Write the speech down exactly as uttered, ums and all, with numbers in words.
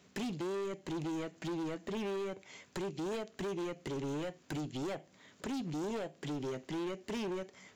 Привет, привет, привет, привет. Привет, привет, привет, привет. Привет, привет, привет, привет.